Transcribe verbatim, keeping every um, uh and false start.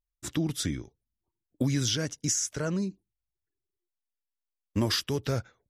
В Турцию? Уезжать из страны? Но что-то